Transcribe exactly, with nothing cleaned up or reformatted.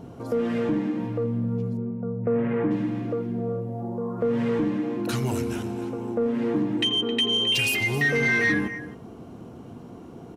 Come on now. Just move.